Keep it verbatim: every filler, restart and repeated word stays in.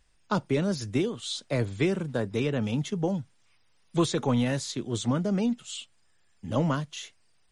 Apenas Deus é verdadeiramente bom. Você conhece os mandamentos. Não mate.